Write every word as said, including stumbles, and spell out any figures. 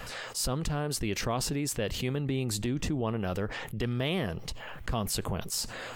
Sometimes the atrocities that human beings do to one another demand consequence.